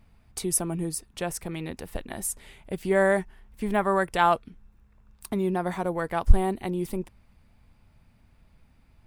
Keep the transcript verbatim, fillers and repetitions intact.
to someone who's just coming into fitness. If you're, if you've never worked out and you've never had a workout plan and you think